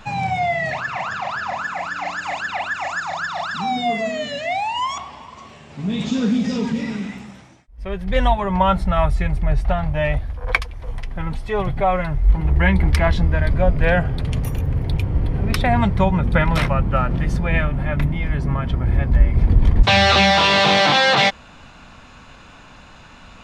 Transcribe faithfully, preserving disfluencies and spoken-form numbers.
Make sure he's okay. So it's been over a month now since my stunt day, and I'm still recovering from the brain concussion that I got there. I wish I haven't told my family about that. This way I would have near as much of a headache.